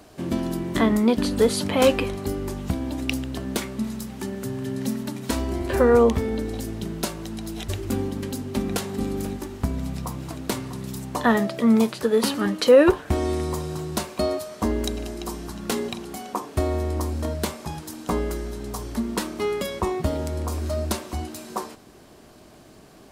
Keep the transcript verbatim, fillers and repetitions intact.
and knit this peg, purl, and knit this one too.